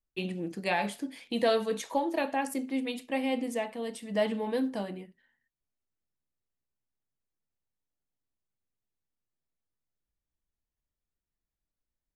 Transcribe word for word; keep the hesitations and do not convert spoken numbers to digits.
rende muito gasto, então eu vou te contratar simplesmente para realizar aquela atividade momentânea.